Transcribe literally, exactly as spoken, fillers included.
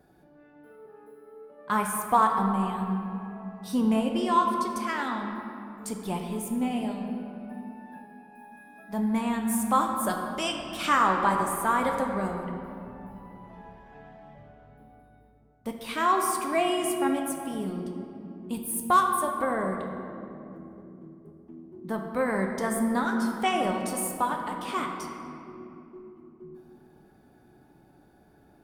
I spot a man. He may be off to town to get his mail. The man spots a big cow by the side of the road. The cow strays from its field. It spots a bird. The bird does not fail to spot a cat.